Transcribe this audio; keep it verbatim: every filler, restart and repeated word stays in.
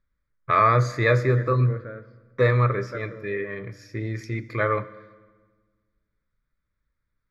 Ah, sí, ha sido todo esas un cosas, tema exacto. reciente. Sí, sí, claro.